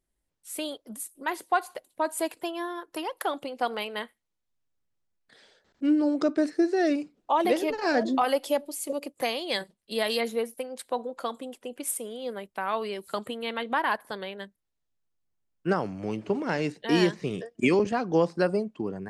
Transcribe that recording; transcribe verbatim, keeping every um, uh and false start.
Sim, mas pode, pode ser que tenha, tenha camping também, né? Nunca pesquisei. Olha que, Verdade. olha que é possível que tenha. E aí, às vezes, tem, tipo, algum camping que tem piscina e tal. E o camping é mais barato também, né? Não, muito mais. E É. assim, eu já gosto da aventura, né?